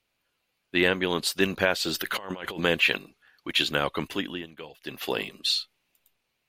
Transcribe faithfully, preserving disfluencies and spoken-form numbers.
The ambulance then passes the Carmichael mansion, which is now completely engulfed in flames.